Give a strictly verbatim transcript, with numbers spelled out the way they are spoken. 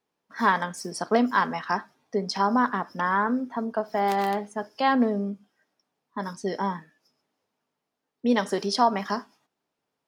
หาหนังสือสักเล่มอ่านไหมคะ? ตื่นเช้ามาอาบน้ำ ทำกาแฟสักแก้วหนึ่ง หาหนังสืออ่าน มีหนังสือที่ชอบไหมคะ?